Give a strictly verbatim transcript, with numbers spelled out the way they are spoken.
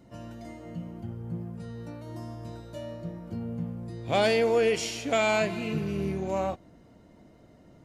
I wish I was